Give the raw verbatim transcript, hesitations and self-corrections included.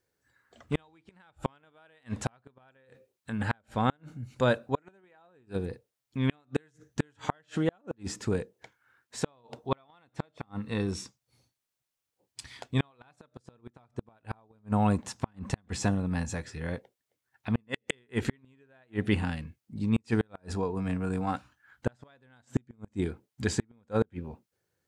You know, we can have fun about it and talk about it and have fun, but what are the realities of it? You know, there's there's harsh realities to it. So what I want to touch on is, you know, last episode we talked about how women only find ten percent of the men sexy, right? I mean, if, if you're new to that, you're behind. You need to realize what women really want. That's why they're not sleeping with you. They're sleeping with other people.